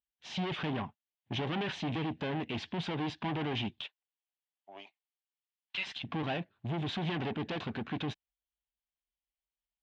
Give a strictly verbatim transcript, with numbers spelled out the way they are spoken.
Si effrayant. Je remercie Veritone et sponsorise Pandologique. Oui. Qu'est-ce qui pourrait, vous vous souviendrez peut-être que plutôt